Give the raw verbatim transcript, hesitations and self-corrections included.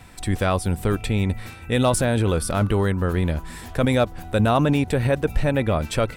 two thousand thirteen. In Los Angeles, I'm Dorian Marina. Coming up, the nominee to head the Pentagon, Chuck